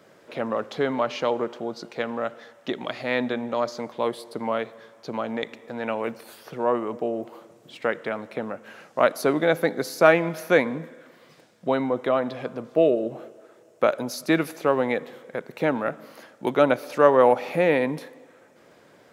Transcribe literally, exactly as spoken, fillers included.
Camera, I'd turn my shoulder towards the camera, get my hand in nice and close to my, to my neck, and then I would throw a ball straight down the camera. Right, so we're going to think the same thing when we're going to hit the ball, but instead of throwing it at the camera, we're going to throw our hand